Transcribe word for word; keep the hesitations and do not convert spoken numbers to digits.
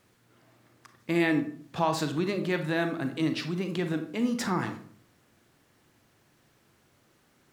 And Paul says, we didn't give them an inch. We didn't give them any time.